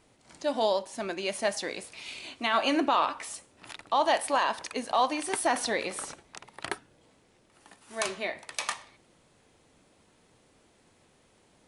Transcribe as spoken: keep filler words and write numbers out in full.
to hold some of the accessories. Now in the box, all that's left is all these accessories right here.